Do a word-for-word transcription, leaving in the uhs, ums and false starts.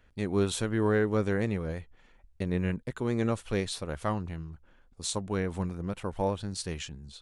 It was February weather anyway, and in an echoing enough place that I found him, the subway of one of the metropolitan stations.